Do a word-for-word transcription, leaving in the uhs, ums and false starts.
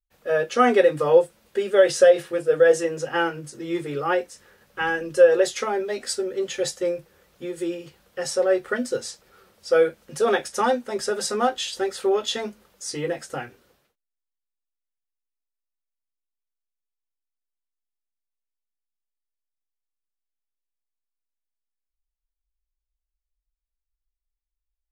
Uh, try and get involved. Be very safe with the resins and the U V light, and uh, let's try and make some interesting U V S L A printers. So until next time, thanks ever so much. Thanks for watching. See you next time.